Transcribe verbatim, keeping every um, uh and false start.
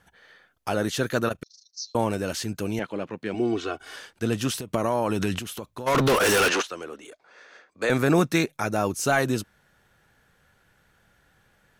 alla ricerca della perfezione, della sintonia con la propria musa, delle giuste parole, del giusto accordo e della giusta melodia. Benvenuti ad Outsiders.